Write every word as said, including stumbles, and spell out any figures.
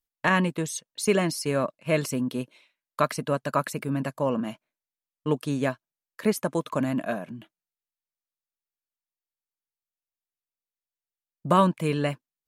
Äänitys Silensio Helsinki kaksituhattakaksikymmentäkolme. Lukija Krista Putkonen-Örn. Bountylle